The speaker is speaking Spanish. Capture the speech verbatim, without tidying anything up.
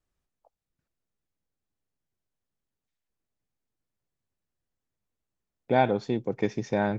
Claro, sí, porque si se dan